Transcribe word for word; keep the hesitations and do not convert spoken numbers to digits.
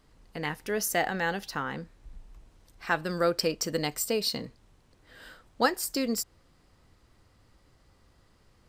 and after a set amount of time, have them rotate to the next station. Once students